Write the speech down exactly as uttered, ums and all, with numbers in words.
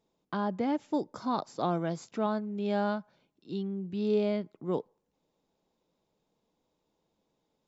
are there food courts or restaurant near Imbiah Road